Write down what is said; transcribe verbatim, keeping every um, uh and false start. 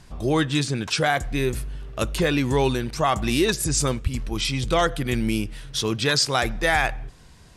Gorgeous and attractive, a Kelly Rowland probably is to some people. She's darker than me, so just like that,